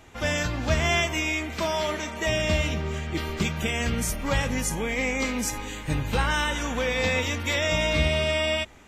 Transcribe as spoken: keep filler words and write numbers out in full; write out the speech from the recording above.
Been waiting for the day if he can spread his wings and fly away again.